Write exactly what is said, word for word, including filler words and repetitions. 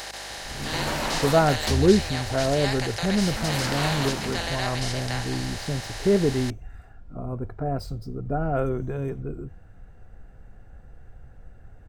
provide solutions. However, depending upon the bandwidth requirement and the sensitivity, uh, the capacitance of the diode, uh, the